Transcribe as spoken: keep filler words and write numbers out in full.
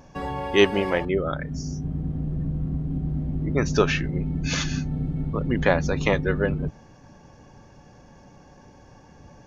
Gave me my new eyes. You can still shoot me. Let me pass. I can't. They're in